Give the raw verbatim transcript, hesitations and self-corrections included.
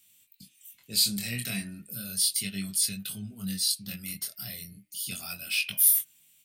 Es enthält ein äh, Stereozentrum und ist damit ein chiraler Stoff.